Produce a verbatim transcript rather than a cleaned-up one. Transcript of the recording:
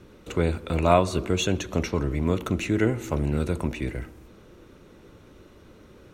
Software allows the person to control a remote computer from another computer.